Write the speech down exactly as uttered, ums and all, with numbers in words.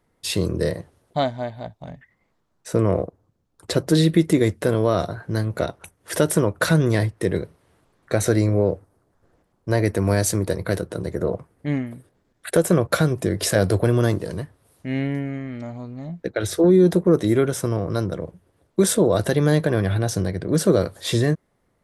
シーンで、はいはいはいはい。その、チャット ジーピーティー が言ったのは、なんか、二つの缶に入ってるガソリンを投げて燃やすみたいに書いてあったんだけど、うん。二つの缶っていう記載はどこにもないんだよね。うーん、なるほどね。だからそういうところでいろいろその、なんだろう、嘘を当たり前かのように話すんだけど、嘘が自然